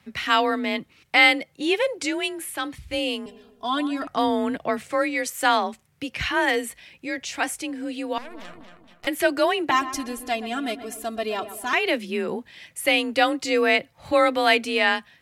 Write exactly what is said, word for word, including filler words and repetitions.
empowerment, and even doing something on your own or for yourself because you're trusting who you are now. And so going back to this dynamic with somebody outside of you saying, don't do it, horrible idea,